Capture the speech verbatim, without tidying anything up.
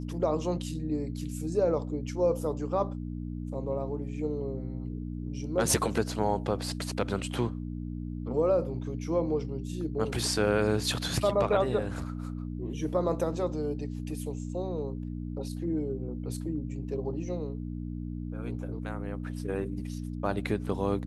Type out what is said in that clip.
tout l'argent qu'il qu'il faisait, alors que, tu vois, faire du rap, enfin, dans la religion euh, musulmane... Ah, c'est complètement pas, c'est pas bien du tout. Voilà, donc, euh, tu vois, moi, je me dis... Bon, en plus, euh, surtout ce qu'il parlait... Euh... Je vais pas m'interdire d'écouter son son parce que parce qu'il est d'une telle religion. Bah oui, donc, euh... mais en plus, euh, il parlait que de drogue,